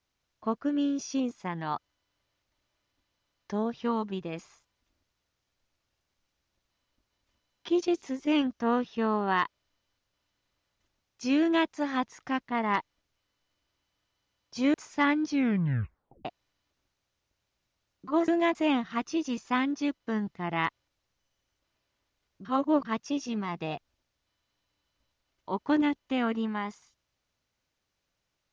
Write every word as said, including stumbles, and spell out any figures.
国民審査の投票日です。期日前投票はじゅうがつはつかからじゅうがつさんじゅうにち午前はちじさんじゅっぷんからごごはちじまで行っております。